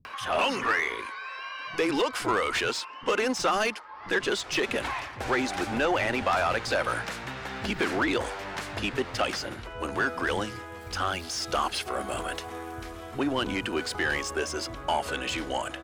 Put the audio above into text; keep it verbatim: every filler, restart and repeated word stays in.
Hungry! They look ferocious, but inside, they're just chicken, raised with no antibiotics ever. Keep it real. Keep it Tyson. When we're grilling, time stops for a moment. We want you to experience this as often as you want.